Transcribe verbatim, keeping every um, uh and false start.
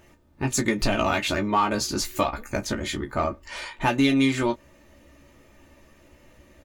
That's a good title, actually. Modest as fuck. That's what it should be called. Had the unusual...